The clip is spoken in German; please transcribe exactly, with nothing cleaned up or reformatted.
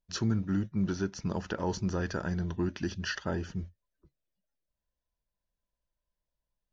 Zungenblüten besitzen auf der Außenseite einen rötlichen Streifen.